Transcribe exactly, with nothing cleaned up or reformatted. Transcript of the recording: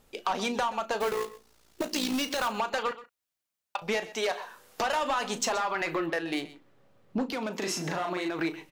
ಅಹಿಂದ ಮತಗಳು ಮತ್ತು ಇನ್ನಿತರ ಮತಗಳು ಅಭ್ಯರ್ಥಿಯ ಪರವಾಗಿ ಚಲಾವಣೆಗೊಂಡಲ್ಲಿ ಮುಖ್ಯಮಂತ್ರಿ ಸಿದ್ದರಾಮಯ್ಯನವರಿಗೆ